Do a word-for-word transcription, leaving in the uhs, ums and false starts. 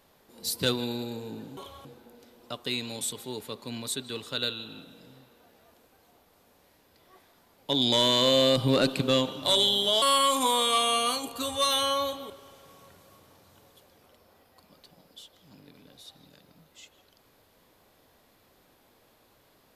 استووا أقيموا صفوفكم وسدوا الخلل. الله أكبر الله أكبر.